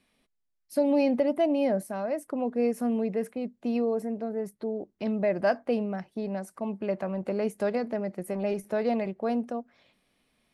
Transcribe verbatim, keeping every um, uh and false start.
Son muy entretenidos, ¿sabes? Como que son muy descriptivos, entonces tú en verdad te imaginas completamente la historia, te metes en la historia, en el cuento